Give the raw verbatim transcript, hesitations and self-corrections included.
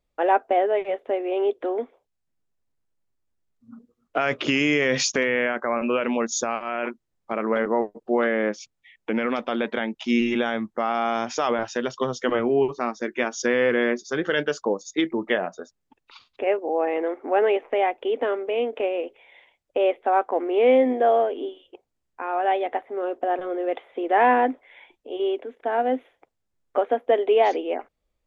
Hola Pedro, yo estoy bien, ¿y tú? Aquí, este, acabando de almorzar para luego, pues, tener una tarde tranquila, en paz, ¿sabes? Hacer las cosas que me gustan, hacer quehaceres, hacer diferentes cosas. ¿Y tú qué haces? Qué bueno. Bueno, yo estoy aquí también, que eh, estaba comiendo y ahora ya casi me voy para la universidad y tú sabes, cosas del día a día.